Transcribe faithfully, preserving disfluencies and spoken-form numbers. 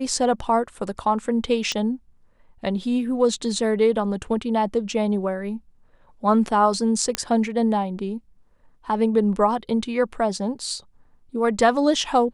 set apart for the confrontation, and he who was deserted on the twenty-ninth of January, one thousand six hundred ninety, having been brought into your presence, your devilish hope